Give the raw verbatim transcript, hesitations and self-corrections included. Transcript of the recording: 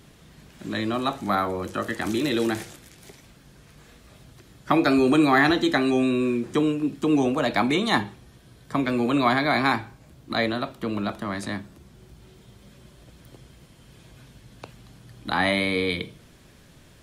Đây nó lắp vào cho cái cảm biến này luôn nè. Không cần nguồn bên ngoài ha, nó chỉ cần nguồn chung chung nguồn với lại cảm biến nha. Không cần nguồn bên ngoài ha các bạn ha. Đây nó lắp chung, mình lắp cho các bạn xem. Đây.